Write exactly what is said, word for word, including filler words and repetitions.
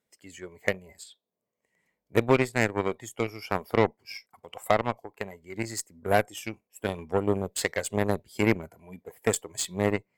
της βιομηχανίας. Δεν μπορείς να εργοδοτείς τόσους ανθρώπους από το φάρμακο και να γυρίζεις την πλάτη σου στο εμβόλιο με ψεκασμένα επιχειρήματα, μου είπε χθες το μεσημέρι